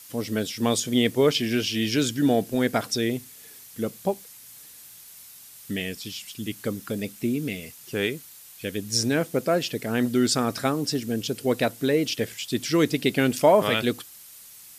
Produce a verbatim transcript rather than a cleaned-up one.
Bon, je me, je m'en souviens pas. J'ai juste, j'ai juste vu mon point partir. Puis là, pop! Mais tu sais, je l'ai comme connecté, mais... OK. J'avais dix-neuf peut-être. J'étais quand même deux cent trente. Tu sais, je benchais trois quatre plates. J'ai toujours été quelqu'un de fort. Ouais. Fait que le coup